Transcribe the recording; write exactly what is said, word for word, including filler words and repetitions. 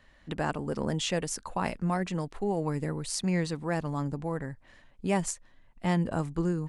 about a little and showed us a quiet marginal pool where there were smears of red along the border. Yes, and of blue.